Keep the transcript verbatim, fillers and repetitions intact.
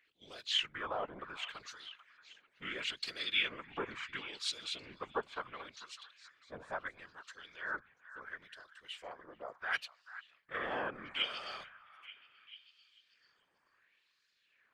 Letts should be allowed into this country. He is a Canadian British dual citizen. The Brits have no interest in having him return there. You'll hear me talk to his father about that. And, uh...